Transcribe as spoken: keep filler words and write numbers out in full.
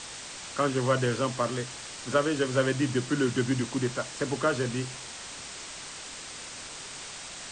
Quand je vois des gens parler, vous savez, je vous avais dit depuis le début du coup d'État. C'est pourquoi j'ai dit,